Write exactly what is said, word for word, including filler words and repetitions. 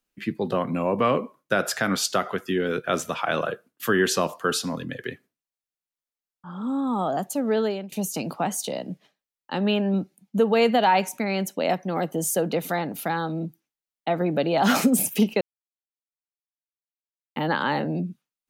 people don't know about that's kind of stuck with you as the highlight for yourself personally, maybe? Oh, that's a really interesting question. I mean, the way that I experience Way Up North is so different from everybody else because, and I'm